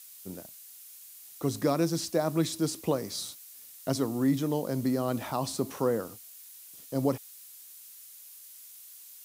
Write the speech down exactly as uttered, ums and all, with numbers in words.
than that. Because God has established this place as a regional and beyond house of prayer. And what